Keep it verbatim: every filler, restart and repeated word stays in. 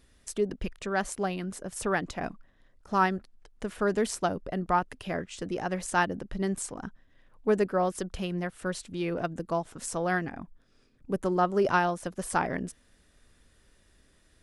through the picturesque lanes of Sorrento, climbed the further slope, and brought the carriage to the other side of the peninsula, where the girls obtained their first view of the Gulf of Salerno, with the lovely Isles of the Sirens